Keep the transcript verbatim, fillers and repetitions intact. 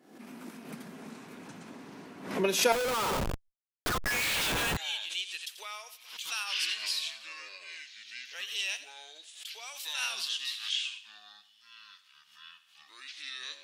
I'm gonna shut it off. You need the twelve thousands. Right here. twelve thousand. Right here.